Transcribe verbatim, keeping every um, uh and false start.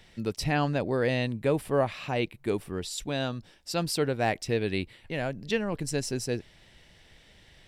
the town that we're in, go for a hike, go for a swim, some sort of activity. You know, general consensus is